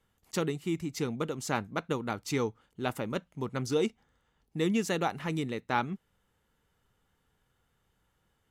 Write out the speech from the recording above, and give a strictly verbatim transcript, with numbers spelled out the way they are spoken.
cho đến khi thị trường bất động sản bắt đầu đảo chiều là phải mất một năm rưỡi. Nếu như giai đoạn hai nghìn không trăm lẻ tám